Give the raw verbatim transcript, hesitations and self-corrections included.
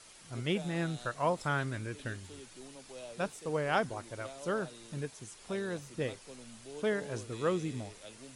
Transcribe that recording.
A made man for all time and eternity. That's the way I block it out, sir, and it's as clear as day. Clear as the rosy morn.